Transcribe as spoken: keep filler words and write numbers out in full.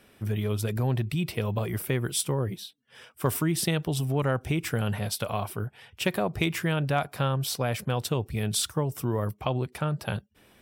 videos that go into detail about your favorite stories. For free samples of what our Patreon has to offer, check out patreon.com slash Mailtopia and scroll through our public content.